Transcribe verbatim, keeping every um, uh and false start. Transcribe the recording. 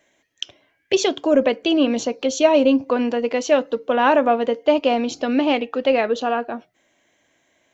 Pisut kurb, et inimesed, kes jahiringkondadega seotud pole, arvavad, et tegemist on meheliku tegevusalaga.